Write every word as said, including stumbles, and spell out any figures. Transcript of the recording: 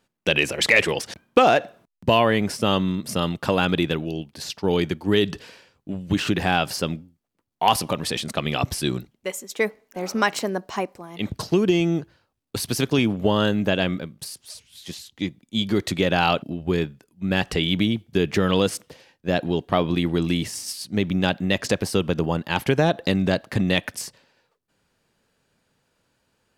that is our schedules. But barring some some calamity that will destroy the grid, we should have some awesome conversations coming up soon. This is true. There's much in the pipeline, including specifically one that I'm just eager to get out with Matt Taibbi, the journalist, that will probably release maybe not next episode, but the one after that, and that connects